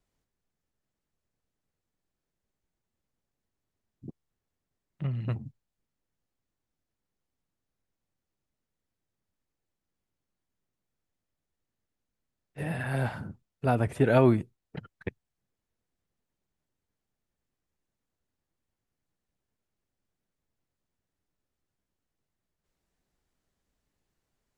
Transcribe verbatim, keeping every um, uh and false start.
مهم. ياه. لا ده كتير قوي.